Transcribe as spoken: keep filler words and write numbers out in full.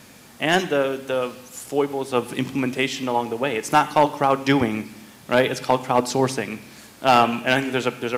and the, the foibles of implementation along the way. It's not called crowd doing, right? It's called crowdsourcing. Um, and I think there's a, there's a